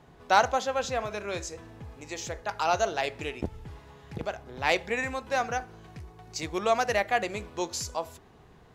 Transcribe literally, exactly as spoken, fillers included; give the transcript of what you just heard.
তার পাশাপাশি আমাদের রয়েছে নিজস্ব একটা আলাদা লাইব্রেরি। এবার লাইব্রেরির মধ্যে আমরা যেগুলো আমাদের একাডেমিক বুকস অফ